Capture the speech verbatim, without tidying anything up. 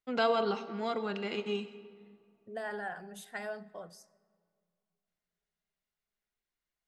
ده ولا حمار ولا ايه؟ لا لا، مش حيوان خالص.